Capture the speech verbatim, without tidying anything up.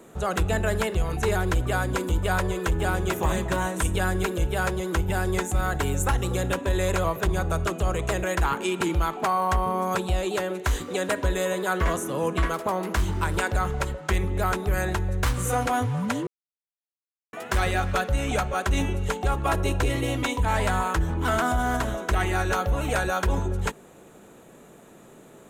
Sorry, can't run any on the any young, any young, any young, any young, any young, any young, Sadi, Sadi, and the Pelero of your Tatori can read a Edi Mapo, yeah, yeah, the Pelero and your loss, Odi Mapom, Anyaga, Bin Ganuel, someone. Kaya party, your party, your party killing me higher. Ah, Kaya labu, ya labu.